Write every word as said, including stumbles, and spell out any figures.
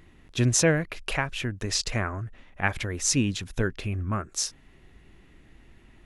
Genseric captured this town after a siege of thirteen months.